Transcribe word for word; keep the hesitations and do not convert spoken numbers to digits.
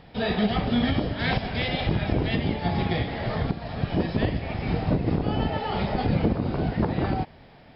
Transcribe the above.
You have to do as many, as many as you can.